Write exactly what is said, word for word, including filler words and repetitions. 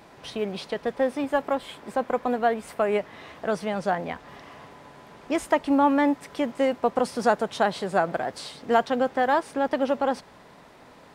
przyjęliście te tezy i zaproponowali swoje rozwiązania. Jest taki moment, kiedy po prostu za to trzeba się zabrać. Dlaczego teraz? Dlatego, że po raz